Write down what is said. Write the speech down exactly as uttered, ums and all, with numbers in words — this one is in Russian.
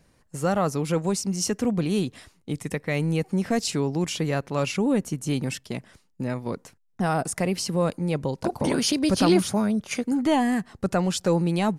Зараза, уже восемьдесят рублей. И ты такая, нет, не хочу, лучше я отложу эти денежки. Вот. А, скорее всего, не было такого. Куплю себе потому телефончик. Что, да, потому что у меня